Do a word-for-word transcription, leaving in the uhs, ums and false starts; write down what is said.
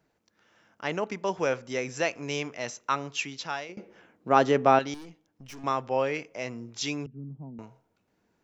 I know people who have the exact name as Ang Chwee Chai Rajabali Jumabhoy and Jing Jun Hong